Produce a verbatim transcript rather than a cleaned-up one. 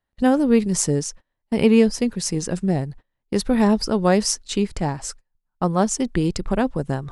To know the weaknesses and idiosyncrasies of men is perhaps a wife's chief task, unless it be to put up with them.